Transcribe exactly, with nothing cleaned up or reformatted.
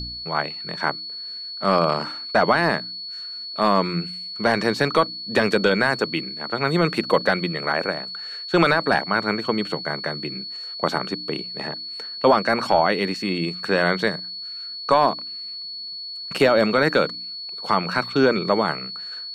ไว้นะครับเอ่อแต่ว่าเอ่อแบรนด์ Tencent ก็ยังจะเดินหน้าจะบินนะครับทั้งที่มันผิดกฎการบินอย่างร้ายแรงซึ่งมันน่าแปลกมากทั้งที่เขามีประสบการณ์การบินกว่าสามสิบปีนะฮะระหว่างการขอ เอ ที ซี Clearance เนี่ยก็ เค แอล เอ็ม ก็ได้เกิดความคลาดเคลื่อนระหว่าง